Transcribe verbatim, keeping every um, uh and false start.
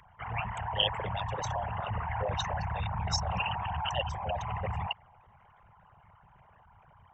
yeah, pretty much I just try and run always try to feed me, so that's what I think.